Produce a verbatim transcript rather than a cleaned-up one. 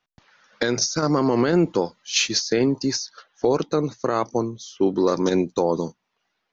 En sama momento ŝi sentis fortan frapon sub la mentono.